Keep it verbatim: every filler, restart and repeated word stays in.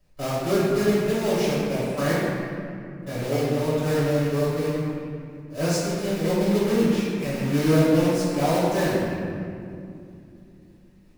Uh, good, good fellowship there, Frank. That old military man broken estimate over the reach, and you at once galloped in.